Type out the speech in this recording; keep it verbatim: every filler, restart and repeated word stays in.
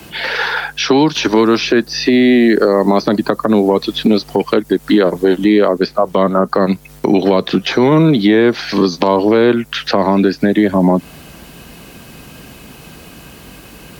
շուրջ, որոշեցի մասնագիտական ուղղվածություն փոխել դեպի ավելի արվեստաբանական ուղղվածություն եւ զբաղվել ցուցահանդեսների համար